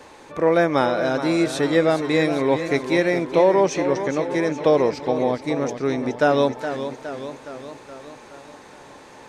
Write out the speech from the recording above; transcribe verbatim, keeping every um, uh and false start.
Problema, allí se llevan bien los que quieren toros y los que no quieren toros, como aquí nuestro invitado.